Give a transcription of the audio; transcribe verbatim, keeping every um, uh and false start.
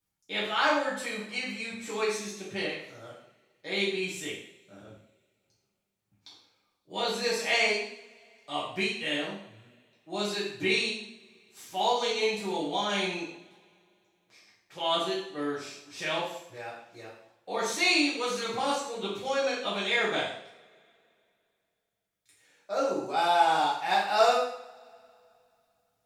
If I were to give you choices to pick, uh-huh. A, B, C, uh-huh. was this A, a beatdown? Mm-hmm. Was it B, falling into a wine closet or sh- shelf? Yeah, yeah. Or C, was it a possible deployment of an airbag? Oh, uh, uh,